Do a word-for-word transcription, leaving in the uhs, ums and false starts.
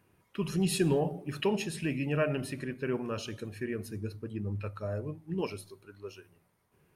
Тут внесено, и в том числе Генеральным секретарем нашей Конференции господином Токаевым, множество предложений.